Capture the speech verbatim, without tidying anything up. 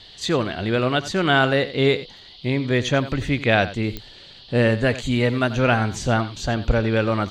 a livello nazionale e invece amplificati eh, da chi è maggioranza sempre a livello nazionale.